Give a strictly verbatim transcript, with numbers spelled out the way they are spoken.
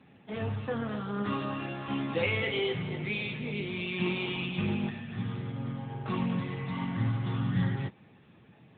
Let it be.